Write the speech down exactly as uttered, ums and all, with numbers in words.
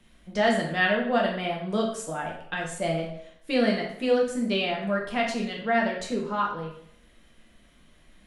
"Doesn't matter what a man looks like," I said, feeling that Felix and Dan were catching it rather too hotly.